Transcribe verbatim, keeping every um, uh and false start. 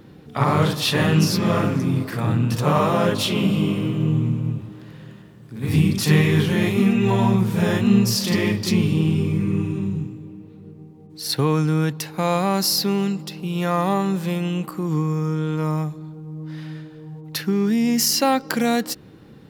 Arcenzmali cantagim, vitere movens te dim, soluta sunt iam vincula, tui sacrat